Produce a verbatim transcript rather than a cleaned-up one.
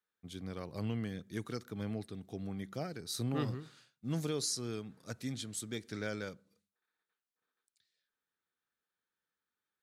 în general. Anume, eu cred că mai mult în comunicare, să nu, uh-huh. nu vreau să atingem subiectele alea